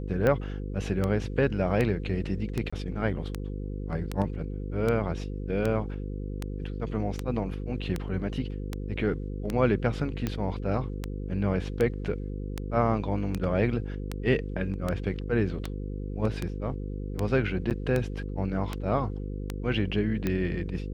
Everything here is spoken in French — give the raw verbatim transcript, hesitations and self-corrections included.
tout à l'heure, bah, c'est le respect de la règle qui a été dictée, car c'est une règle, on se retrouve par exemple à neuf heures, à six heures. C'est tout simplement ça dans le fond qui est problématique. C'est que pour moi, les personnes qui sont en retard, elles ne respectent pas un grand nombre de règles et elles ne respectent pas les autres. Moi, c'est ça. C'est pour ça que je déteste quand on est en retard. Moi, j'ai déjà eu des, des